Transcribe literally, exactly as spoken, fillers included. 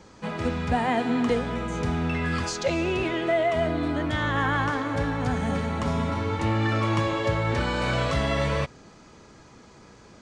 The bandits stealing the night.